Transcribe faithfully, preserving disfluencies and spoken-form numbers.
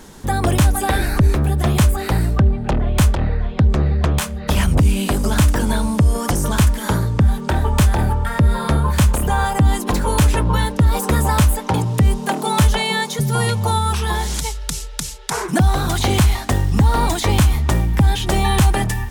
Там рвется, продается. Я брею гладко, нам будет сладко. Стараюсь быть хуже, пытаюсь казаться. И ты такой же, я чувствую кожей. Ночи, ночи.